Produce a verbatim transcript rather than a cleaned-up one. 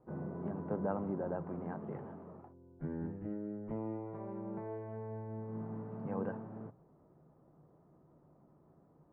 yang terdalam di dadaku ini, Adriana. Ya udah.